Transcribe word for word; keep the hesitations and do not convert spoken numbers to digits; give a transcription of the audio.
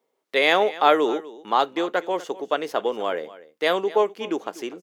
তেওঁ আৰু মাক দেউতাকৰ চকুপানী চাব নোৱাৰে। তেওঁলোকৰ কি দোষ আছিল?